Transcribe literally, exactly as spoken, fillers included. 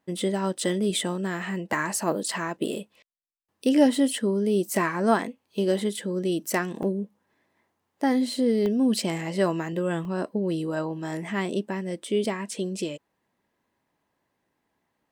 知道整理收纳和打扫的差别，一个是处理杂乱，一个是处理脏污。但是目前还是有蛮多人会误以为我们和一般的居家清洁